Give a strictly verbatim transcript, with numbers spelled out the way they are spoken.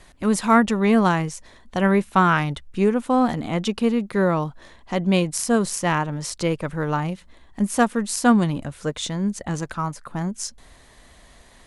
It was hard to realize that a refined, beautiful, and educated girl had made so sad a mistake of her life and suffered so many afflictions as a consequence.